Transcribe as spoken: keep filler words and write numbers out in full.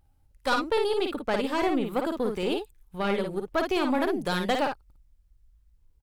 Company మీకు పరిహారం ఇవ్వకపోతే వాళ్ళ ఉత్పత్తి అమ్మడం దండగ.